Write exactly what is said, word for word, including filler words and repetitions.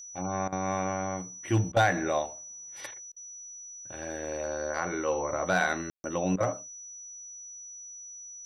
Ah, più bello. Eh, allora, beh, Londra,